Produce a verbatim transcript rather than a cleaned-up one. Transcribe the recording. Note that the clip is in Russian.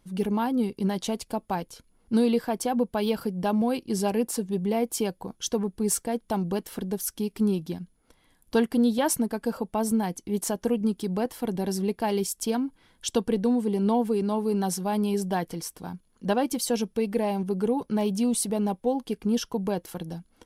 в Германию и начать копать. Ну или хотя бы поехать домой и зарыться в библиотеку, чтобы поискать там бетфордовские книги. Только неясно, как их опознать, ведь сотрудники Бетфорда развлекались тем, что придумывали новые и новые названия издательства. Давайте все же поиграем в игру «Найди у себя на полке книжку Бетфорда».